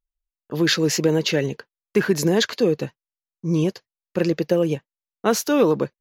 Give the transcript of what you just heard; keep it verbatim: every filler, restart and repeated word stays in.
Вышел из себя начальник. «Ты хоть знаешь, кто это?» «Нет», — пролепетала я. «А стоило бы»,